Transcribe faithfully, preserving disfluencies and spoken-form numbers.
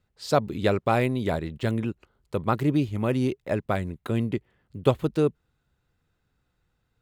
سب یلپایِن یارِ جنگل تہٕ مغربی ہمالیٲئی ایلپائن کٔنٛڈۍ، دُپھہٕ تہٕ